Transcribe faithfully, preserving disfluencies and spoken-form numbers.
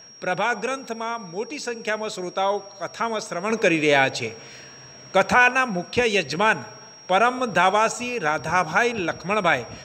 પ્રભા ગ્રંથમાં મોટી સંખ્યામાં શ્રોતાઓ કથામાં શ્રવણ કરી રહ્યા છે. કથાના મુખ્ય યજમાન પરમ ધાવાસી રાધાભાઈ લક્ષ્મણભાઈ